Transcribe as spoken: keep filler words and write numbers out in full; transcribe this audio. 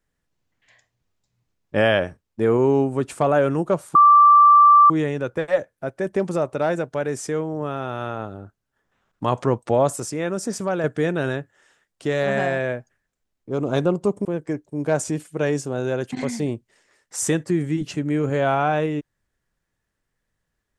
É, eu vou te falar, eu nunca fui ainda. Até, até tempos atrás apareceu uma, uma proposta assim, eu não sei se vale a pena, né? Que Aham. é. Eu não- ainda não tô com, com cacife pra isso, mas era tipo assim, cento e vinte mil reais